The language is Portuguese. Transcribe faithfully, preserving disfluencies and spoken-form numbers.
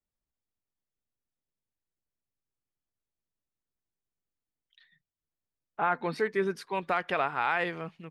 Ah, com certeza descontar aquela raiva.